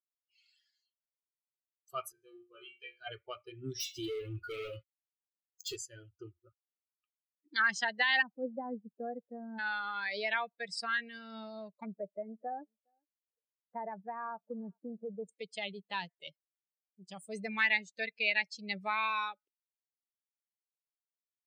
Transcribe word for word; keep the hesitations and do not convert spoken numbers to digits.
față de un părinte care poate nu știe încă ce se întâmplă. Așadar, a fost de ajutor că era o persoană competentă care avea cunoștințe de specialitate. Deci a fost de mare ajutor că era cineva